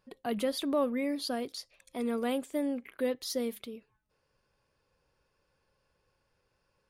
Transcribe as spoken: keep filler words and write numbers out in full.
adjustable rear sights, and a lengthened grip safety.